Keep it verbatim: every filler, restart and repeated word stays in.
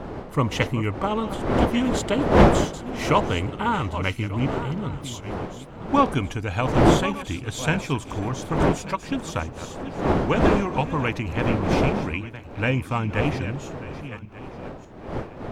From checking your balance to viewing statements, shopping and making repayments. Welcome to the Health and Safety Essentials course for construction sites. Whether you're operating heavy machinery, laying foundations,